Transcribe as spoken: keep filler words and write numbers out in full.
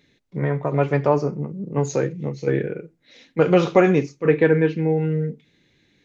também é um bocado mais ventosa, não, não sei, não sei. eh, Mas, mas reparei nisso, reparei que era mesmo.